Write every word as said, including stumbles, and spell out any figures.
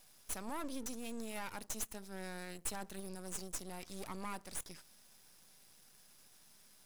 само объединение артистов театра юного зрителя и аматорских